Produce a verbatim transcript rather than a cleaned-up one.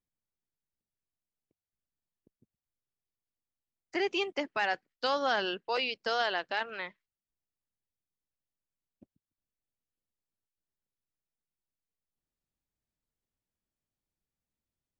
¿Tres dientes para todo el pollo y toda la carne?